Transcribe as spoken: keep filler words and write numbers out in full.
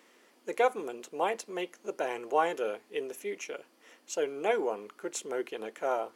The government might make the ban wider in the future, so no one could smoke in a car.